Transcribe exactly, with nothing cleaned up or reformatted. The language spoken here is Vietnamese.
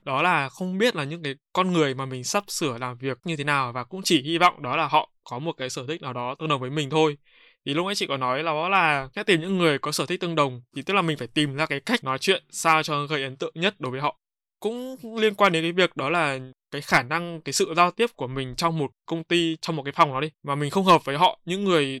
đó là không biết là những cái con người mà mình sắp sửa làm việc như thế nào, và cũng chỉ hy vọng đó là họ có một cái sở thích nào đó tương đồng với mình thôi. Thì lúc ấy chị có nói là đó là cách tìm những người có sở thích tương đồng, thì tức là mình phải tìm ra cái cách nói chuyện sao cho gây ấn tượng nhất đối với họ. Cũng liên quan đến cái việc đó là cái khả năng, cái sự giao tiếp của mình trong một công ty, trong một cái phòng đó đi, mà mình không hợp với họ, những người